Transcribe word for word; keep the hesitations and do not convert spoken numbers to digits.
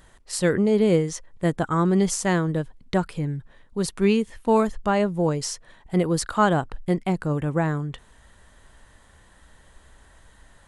Certain it is that the ominous sound of "duck him" was breathed forth by a voice, and it was caught up and echoed around.